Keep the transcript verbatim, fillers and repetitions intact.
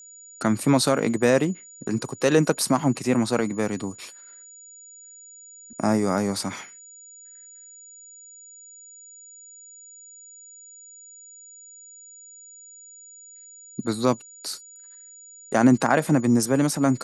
كان في مسار اجباري. انت كنت قايل لي انت بتسمعهم كتير، مسار اجباري دول. ايوه ايوه صح. بالظبط. يعني انت عارف، انا بالنسبه لي مثلا